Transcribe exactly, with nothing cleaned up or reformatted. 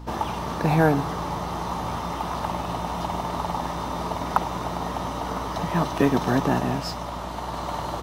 The heron. Look how big a bird that is.